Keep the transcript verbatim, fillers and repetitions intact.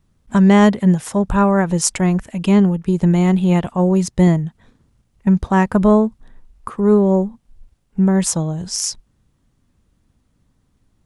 Ahmed, in the full power of his strength, again would be the man he had always been. Implacable, cruel, merciless.